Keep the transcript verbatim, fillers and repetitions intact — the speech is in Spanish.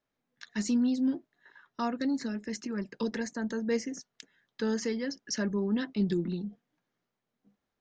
Asimismo, ha organizado el festival otras tantas veces, todas ellas salvo una en Dublín.